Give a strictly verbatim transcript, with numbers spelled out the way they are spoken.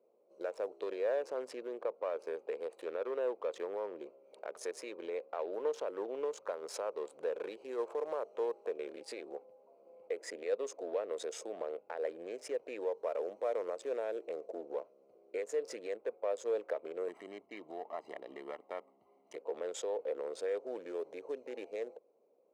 Las autoridades han sido incapaces de gestionar una educación online accesible a unos alumnos cansados de rígido formato televisivo. Exiliados cubanos se suman a la iniciativa para un paro nacional en Cuba. Es el siguiente paso del camino definitivo hacia la libertad, que comenzó el once de julio, dijo el dirigente